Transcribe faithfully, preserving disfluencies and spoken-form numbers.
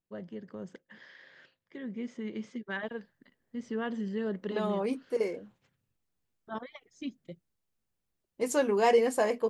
cualquier cosa. Creo que ese, ese bar, ese bar se lleva el No, premio. ¿viste? Todavía existe. Esos lugares no sabes